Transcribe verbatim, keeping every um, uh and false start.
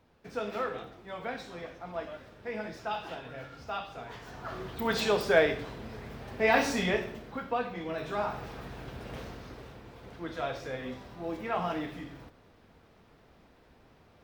It's unnerving. You know, eventually I'm like, hey, honey, stop sign ahead, stop sign. To which she'll say, hey, I see it. Quit bugging me when I drive. To which I say, well, you know, honey, if you